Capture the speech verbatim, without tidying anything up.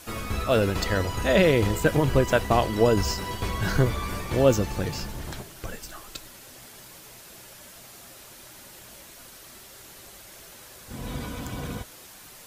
Oh, that'd been terrible. Hey, it's that one place I thought was was a place, but it's not.